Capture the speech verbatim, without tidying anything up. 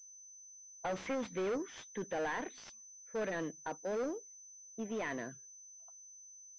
Els seus déus tutelars foren Apol·lo i Diana.